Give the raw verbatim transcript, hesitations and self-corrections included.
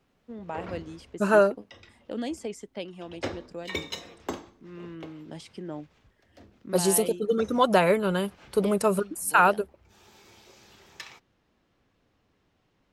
Um bairro ali Aham. específico. Eu nem sei se tem realmente metrô ali. Hum, acho que não. Mas dizem que é Mas tudo muito moderno, né, tudo é muito muito moderno. avançado.